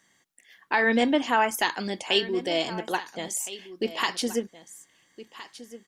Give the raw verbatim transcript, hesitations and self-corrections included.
I remembered how I sat on the table there in the blackness, with patches of with patches of